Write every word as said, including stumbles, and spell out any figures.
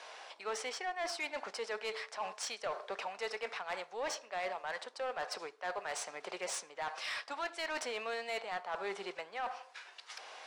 이것을 실현할 수 있는 구체적인 정치적 또 경제적인 방안이 무엇인가에 더 많은 초점을 맞추고 있다고 말씀을 드리겠습니다. 두 번째로 질문에 대한 답을 드리면요.